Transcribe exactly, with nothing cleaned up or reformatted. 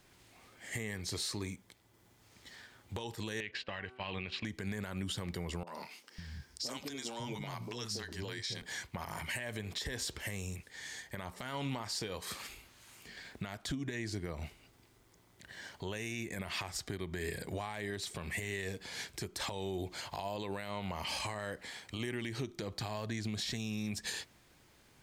hands asleep. Both legs started falling asleep, and then I knew something was wrong. Something is wrong with my blood circulation. My, I'm having chest pain. And I found myself not two days ago lay in a hospital bed, wires from head to toe, all around my heart, literally hooked up to all these machines.